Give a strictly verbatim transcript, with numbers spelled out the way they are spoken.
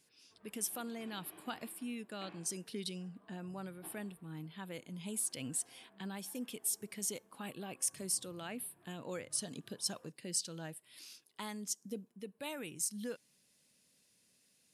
Because funnily enough, quite a few gardens, including um, one of a friend of mine, have it in Hastings. And I think it's because it quite likes coastal life, uh, or it certainly puts up with coastal life. And the, the berries look